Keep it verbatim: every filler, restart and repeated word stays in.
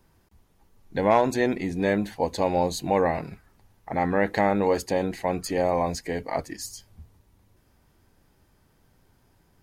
The mountain is named for Thomas Moran, an American Western frontier landscape artist.